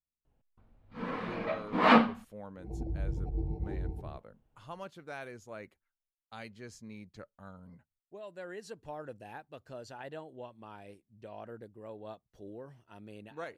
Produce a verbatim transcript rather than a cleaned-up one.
your performance as a man father? How much of that is like, I just need to earn? Well, there is a part of that because I don't want my daughter to grow up poor. I mean, right.